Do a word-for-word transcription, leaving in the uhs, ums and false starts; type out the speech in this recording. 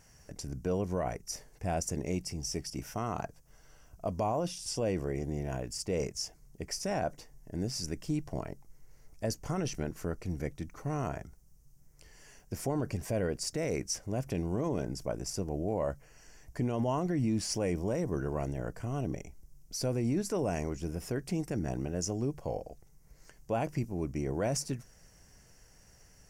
to the Bill of Rights, passed in eighteen sixty-five, abolished slavery in the United States, except, and this is the key point, as punishment for a convicted crime. The former Confederate states, left in ruins by the Civil War, could no longer use slave labor to run their economy. So they used the language of the thirteenth Amendment as a loophole. Black people would be arrested